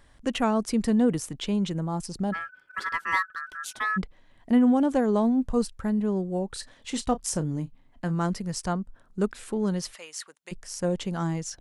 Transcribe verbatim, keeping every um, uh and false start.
The child seemed to notice the change in the master's manner, and in one of their long postprandial walks she stopped suddenly, and mounting a stump, looked full in his face with big searching eyes.